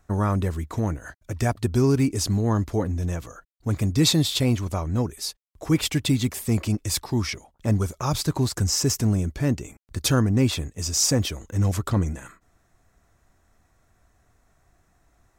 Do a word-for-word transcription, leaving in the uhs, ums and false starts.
around every corner, adaptability is more important than ever. When conditions change without notice, quick strategic thinking is crucial. And with obstacles consistently impending, determination is essential in overcoming them.